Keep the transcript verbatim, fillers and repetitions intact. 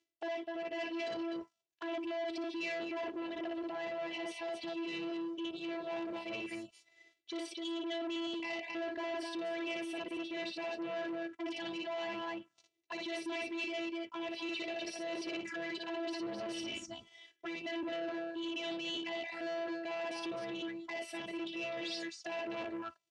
But without you, I'd love to hear your woman of the Bible has said to you in your long face. Just email me at Godstory at something hears dot org and tell me why. I just might read it on a future episode to encourage others who are listening. Remember, email me at Godstory at something hears dot org.